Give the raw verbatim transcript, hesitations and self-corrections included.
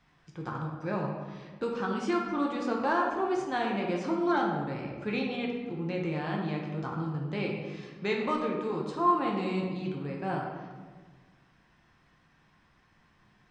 또 나눴고요. 또 방시혁 프로듀서가 프로미스나인에게 선물한 노래 Bring It On에 대한 이야기도 나눴는데 멤버들도 처음에는 이 노래가